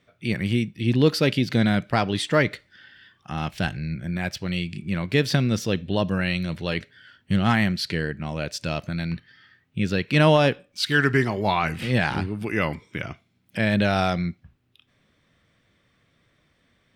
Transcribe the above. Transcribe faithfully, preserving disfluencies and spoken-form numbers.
you know, he, he looks like he's going to probably strike uh, Fenton. And that's when he, you know, gives him this like blubbering of like, you know, I am scared and all that stuff. And then he's like, you know what? Scared of being alive. Yeah. You know, yeah. And, um,